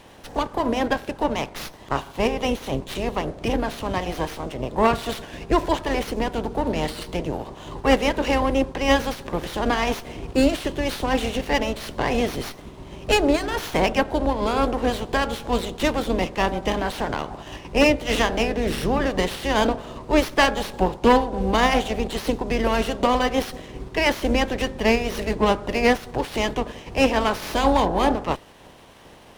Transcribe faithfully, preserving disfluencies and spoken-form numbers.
Com a Comenda Ficomex. A feira incentiva a internacionalização de negócios e o fortalecimento do comércio exterior. O evento reúne empresas, profissionais e instituições de diferentes países. E Minas segue acumulando resultados positivos no mercado internacional. Entre janeiro e julho deste ano, o estado exportou mais de vinte e cinco bilhões de dólares, crescimento de três vírgula três por cento em relação ao ano passado.